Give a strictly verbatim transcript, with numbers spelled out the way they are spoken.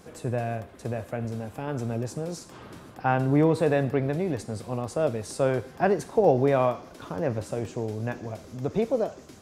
to their, to their friends and their fans and their listeners. And we also then bring them new listeners on our service. So at its core, we are kind of a social network. The people that